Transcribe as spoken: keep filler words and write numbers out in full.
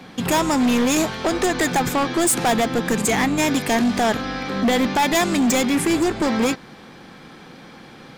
Jika memilih untuk tetap fokus pada pekerjaannya di kantor daripada menjadi figur publik